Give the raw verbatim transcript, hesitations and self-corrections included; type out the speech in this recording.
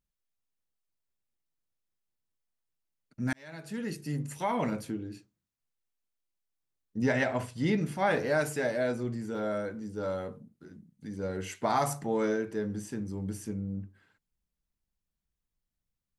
Naja, natürlich, die Frau natürlich. Ja, ja, auf jeden Fall. Er ist ja eher so dieser, dieser, dieser Spaßbold, der ein bisschen so ein bisschen.